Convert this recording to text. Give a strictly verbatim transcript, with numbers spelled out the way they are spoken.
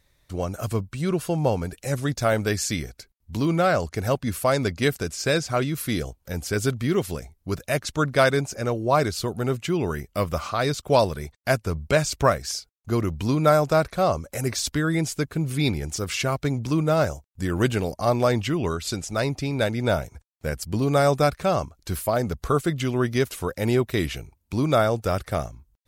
one of a beautiful moment every time they see it. Blue Nile can help you find the gift that says how you feel and says it beautifully, with expert guidance and a wide assortment of jewelry of the highest quality at the best price. Go to Blue Nile dot com and experience the convenience of shopping Blue Nile, the original online jeweler since nineteen ninety-nine. That's Blue Nile dot com to find the perfect jewelry gift for any occasion. Blue Nile dot com.